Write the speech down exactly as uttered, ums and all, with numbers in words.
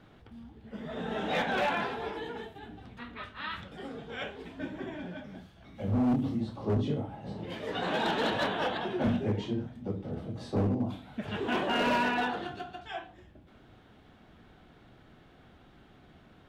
Everyone, please close your eyes and picture the perfect soda line.